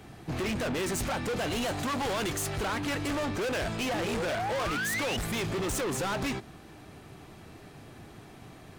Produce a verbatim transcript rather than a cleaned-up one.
trinta meses para toda a linha Turbo Onix, Tracker e Montana. E ainda, Onix com Fico no seu zap